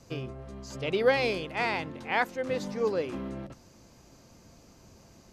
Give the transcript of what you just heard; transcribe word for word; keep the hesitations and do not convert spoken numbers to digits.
Steady Rain, and After Miss Julie.